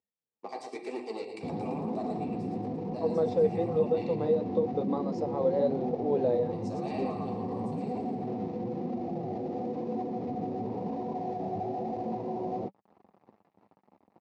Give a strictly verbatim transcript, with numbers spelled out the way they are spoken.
ما حدش بيتكلم هناك حتى لو هم متعلمين. هم شايفين لغتهم هي التوب بمعنى صح وهي الأولى يعني. زمان